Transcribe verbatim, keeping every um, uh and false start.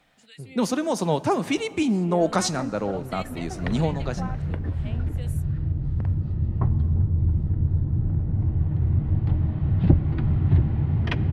でもそれもその多分フィリピンのお菓子なんだろうなっていう、その日本のお菓子。